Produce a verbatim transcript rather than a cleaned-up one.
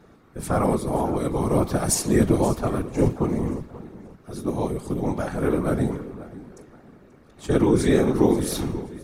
به فرازها و عبارات اصلی دعا توجه کنیم، از دعای خودمون بهره ببریم. چه روزی امروز!